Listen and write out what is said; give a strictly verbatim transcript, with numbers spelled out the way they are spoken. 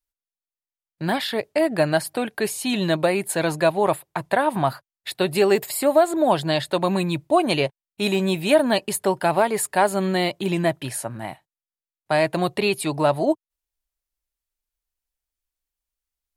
Наше эго настолько сильно боится разговоров о травмах, что делает все возможное, чтобы мы не поняли или неверно истолковали сказанное или написанное. Поэтому третью главу